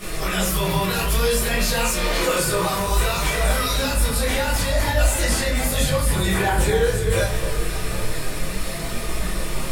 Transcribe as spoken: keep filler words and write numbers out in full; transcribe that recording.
Moja swoboda to jest ten czas, to jest nowa moda. Na co czekacie? Elastycznie mi coś ostro nie bracie.